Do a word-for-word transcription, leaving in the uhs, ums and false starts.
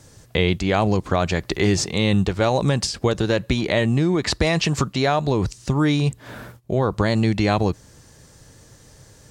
A Diablo project is in development, whether that be a new expansion for Diablo three or a brand new Diablo.